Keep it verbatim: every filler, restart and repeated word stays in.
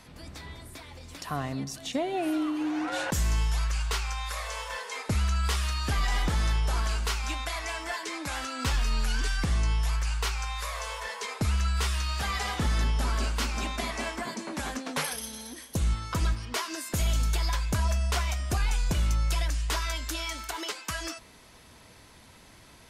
Times change.